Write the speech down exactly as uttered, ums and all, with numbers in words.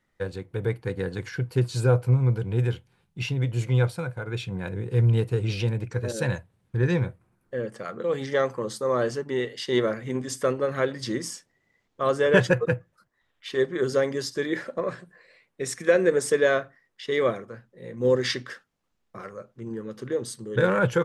gelecek, bebek de gelecek. Şu teçhizatını mıdır nedir? İşini bir düzgün yapsana kardeşim yani. Bir emniyete, hijyene dikkat Evet. etsene. Öyle değil mi? Evet abi. O hijyen konusunda maalesef bir şey var. Hindistan'dan halliceyiz. Bazı yerler çok şey yapıyor, özen gösteriyor ama eskiden de mesela şey vardı. E, mor ışık vardı. Bilmiyorum, hatırlıyor musun Ben böyle? ona çok